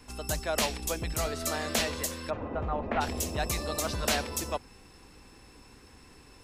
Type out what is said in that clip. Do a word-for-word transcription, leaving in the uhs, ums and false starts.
Стада коров, твоими крови в майонезе, как будто на устах. Я Кинг, он ваш рэп, типа